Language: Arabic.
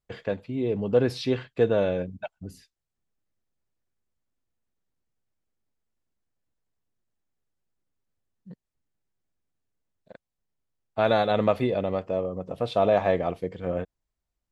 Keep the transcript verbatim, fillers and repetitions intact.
كان في مدرس شيخ كده. لا بس. انا انا أنا ما في انا ما ت- ما اتقفش عليا حاجه على فكره.